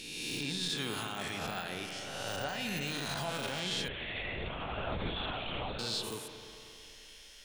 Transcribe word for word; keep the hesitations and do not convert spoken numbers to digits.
He's too happy, mate. They need accommodation.